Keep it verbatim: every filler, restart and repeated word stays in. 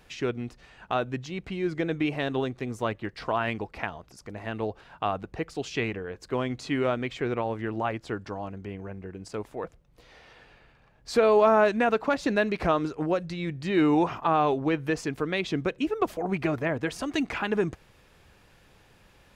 shouldn't. Uh, the G P U is going to be handling things like your triangle count. It's going to handle uh, the pixel shader. It's going to uh, make sure that all of your lights are drawn and being rendered and so forth. So uh, now the question then becomes, what do you do uh, with this information? But even before we go there, there's something kind of important